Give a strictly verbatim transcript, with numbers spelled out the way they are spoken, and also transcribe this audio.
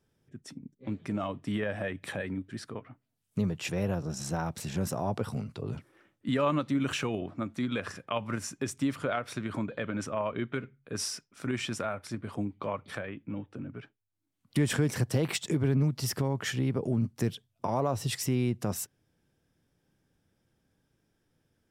sind. Und genau die haben keinen Nutri-Score. Nicht schwer, dass es Erbsen schon ein A bekommt, oder? Ja, natürlich schon. Natürlich. Aber ein, ein Tiefkühlerbsen bekommt eben ein A über. Ein frisches Erbsen bekommt gar keine Noten über. Du hast kürzlich einen Text über einen Nutri-Score geschrieben und der Anlass war, dass